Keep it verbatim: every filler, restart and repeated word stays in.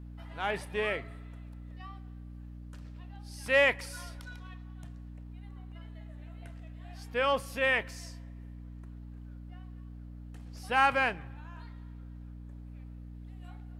Nice dig. Six. Still six. Seven.